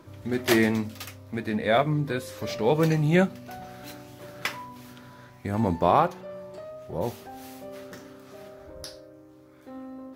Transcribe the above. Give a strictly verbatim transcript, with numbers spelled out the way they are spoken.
mit den, mit den Erben des Verstorbenen hier. Hier haben wir ein Bad. Wow.